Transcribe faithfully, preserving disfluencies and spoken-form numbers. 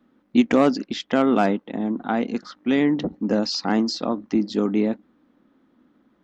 It was starlight, and I explained the signs of the zodiac.